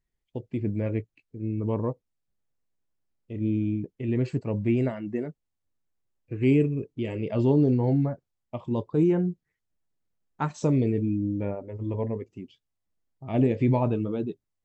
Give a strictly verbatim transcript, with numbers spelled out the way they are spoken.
حطي في دماغك ان بره ال- اللي مش متربيين عندنا، غير يعني اظن ان هم اخلاقيا احسن من ال- من اللي بره بكتير. علي في بعض المبادئ